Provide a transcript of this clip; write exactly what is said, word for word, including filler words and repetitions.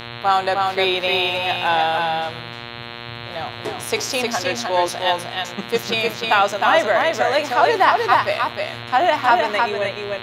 wound up wound creating, um, you know, sixteen hundred schools and, and fifteen thousand libraries. So, like, how did that happen? How did it happen that you went